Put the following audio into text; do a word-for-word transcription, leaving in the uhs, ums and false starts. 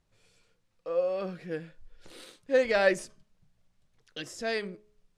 Okay. Hey guys, it's time